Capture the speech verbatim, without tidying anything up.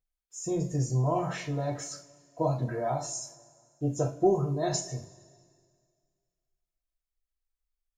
Since this marsh lacks cordgrass, it's a poor nesting.